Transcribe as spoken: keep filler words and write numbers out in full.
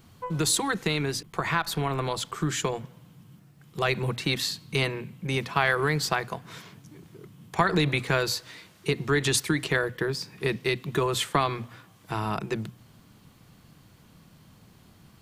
The sword theme is perhaps one of the most crucial leitmotifs in the entire Ring cycle, partly because it bridges three characters. It, it goes from uh, the